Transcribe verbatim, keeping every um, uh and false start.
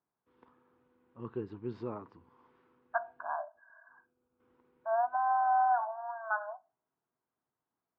Ok, ci ho pensato. Ok. Bene, un